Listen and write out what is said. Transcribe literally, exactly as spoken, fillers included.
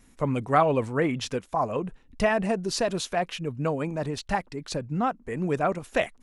From the growl of rage that followed, Tad had the satisfaction of knowing that his tactics had not been without effect.